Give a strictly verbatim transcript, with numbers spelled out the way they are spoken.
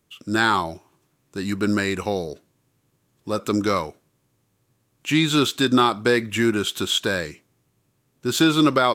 now that you've been made whole. Let them go. Jesus did not beg Judas to stay. This isn't about